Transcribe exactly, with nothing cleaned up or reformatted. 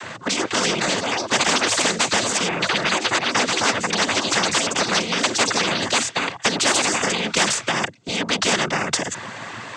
Just that you begin about it.